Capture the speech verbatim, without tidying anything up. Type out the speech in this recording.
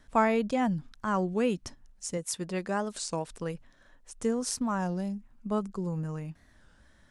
"Fire again. I'll wait," said Svidrigaïlov softly, still smiling, but gloomily.